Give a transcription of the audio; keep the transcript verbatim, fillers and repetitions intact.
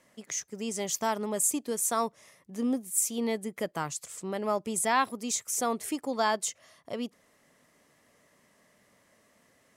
que dizem estar numa situação de medicina de catástrofe. Manuel Pizarro diz que são dificuldades habituais.